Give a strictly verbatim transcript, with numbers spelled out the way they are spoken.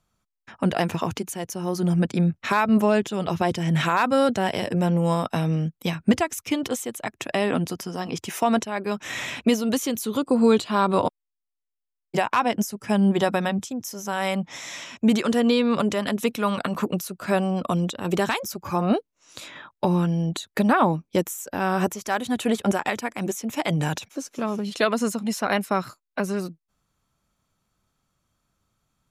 und einfach auch die Zeit zu Hause noch mit ihm haben wollte und auch weiterhin habe, da er immer nur ähm, ja, Mittagskind ist jetzt aktuell und sozusagen ich die Vormittage mir so ein bisschen zurückgeholt habe, um wieder arbeiten zu können, wieder bei meinem Team zu sein, mir die Unternehmen und deren Entwicklungen angucken zu können und äh, wieder reinzukommen. Und genau, jetzt äh, hat sich dadurch natürlich unser Alltag ein bisschen verändert. Das glaube ich. Ich glaube, es ist auch nicht so einfach. Also